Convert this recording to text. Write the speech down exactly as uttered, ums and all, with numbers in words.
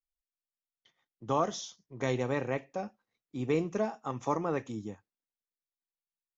Dors gairebé recte i ventre en forma de quilla.